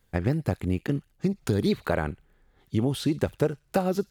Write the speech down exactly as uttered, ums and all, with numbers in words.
امین تکنیکن ہٕندۍ تعریف کران یمو سۭتۍ دفتر تازٕ